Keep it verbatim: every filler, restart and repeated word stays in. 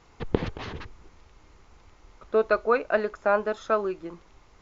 кто такой александр шалыгин